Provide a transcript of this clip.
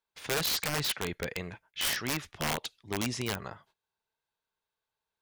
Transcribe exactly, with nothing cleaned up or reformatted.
First skyscraper in Shreveport, Louisiana.